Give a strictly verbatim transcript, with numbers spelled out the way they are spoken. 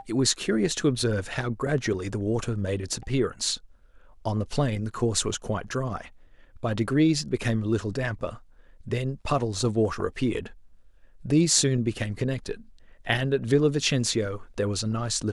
It was curious to observe how gradually the water made its appearance. On the plain the course was quite dry. By degrees it became a little damper. Then puddles of water appeared. These soon became connected, and at Villa Vicencio there was a nice little